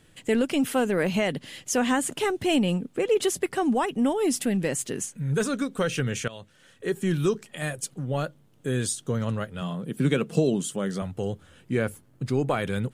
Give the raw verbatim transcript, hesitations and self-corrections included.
They're looking further ahead. So has campaigning really just become white noise to investors? That's a good question, Michelle. If you look at what is going on right now, if you look at the polls, for example, you have Joe Biden